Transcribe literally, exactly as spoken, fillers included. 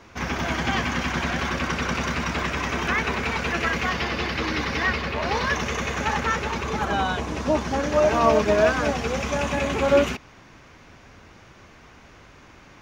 हो गया।